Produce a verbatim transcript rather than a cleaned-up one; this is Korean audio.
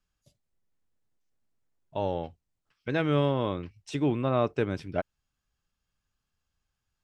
어, 왜냐면 지구 온난화 때문에 지금